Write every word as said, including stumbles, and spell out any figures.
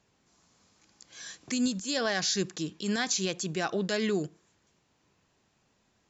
ты не делай ошибки иначе я тебя удалю